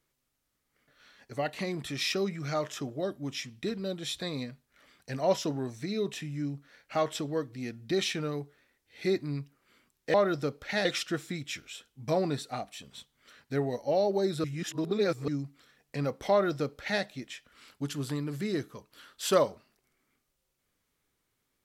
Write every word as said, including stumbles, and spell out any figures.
If I came to show you how to work what you didn't understand and also reveal to you how to work the additional, hidden, part of the extra features, bonus options, there were always a useful you and a part of the package which was in the vehicle. So